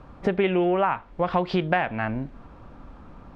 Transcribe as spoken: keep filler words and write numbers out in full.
จะไปรู้ล่ะว่าเขาคิดแบบนั้น